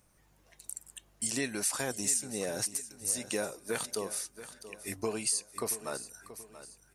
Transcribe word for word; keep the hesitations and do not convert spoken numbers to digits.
Il est le frère des cinéastes Dziga Vertov et Boris Kaufman.